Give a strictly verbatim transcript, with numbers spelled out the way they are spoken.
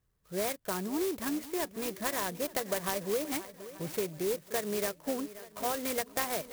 गैर कानूनी ढंग से अपने घर आगे तक बढ़ाए हुए हैं, उसे देखकर मेरा खून खौलने लगता है।